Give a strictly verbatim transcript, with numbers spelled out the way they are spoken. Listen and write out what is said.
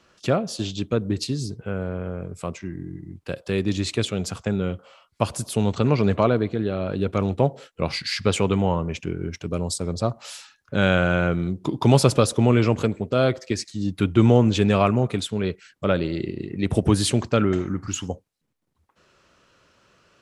Jessica, si je dis pas de bêtises. Euh, Enfin, tu as aidé Jessica sur une certaine partie de son entraînement. J'en ai parlé avec elle il y a, il y a pas longtemps. Alors, je, je suis pas sûr de moi, hein, mais je te, je te balance ça comme ça. Euh, comment ça se passe? Comment les gens prennent contact? Qu'est-ce qu'ils te demandent généralement? Quelles sont les, voilà, les, les propositions que tu as le, le plus souvent?